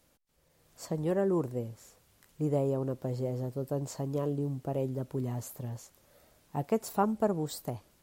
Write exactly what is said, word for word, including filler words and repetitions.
Senyora Lourdes —li deia una pagesa, tot ensenyant-li un parell de pollastres—, aquests fan per vostè.